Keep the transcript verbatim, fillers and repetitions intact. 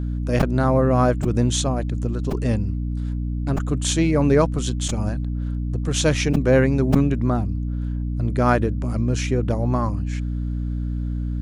They had now arrived within sight of the little inn, and could see on the opposite side the procession bearing the wounded man, and guided by Monsieur d'Arminges.